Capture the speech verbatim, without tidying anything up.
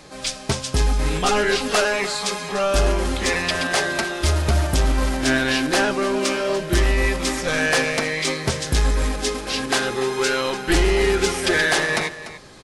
My reflex was broken, and it never will be the same. Never will be the same.